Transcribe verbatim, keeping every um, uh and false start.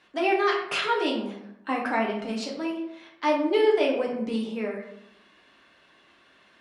They are not coming, I cried impatiently. I knew they wouldn't be here.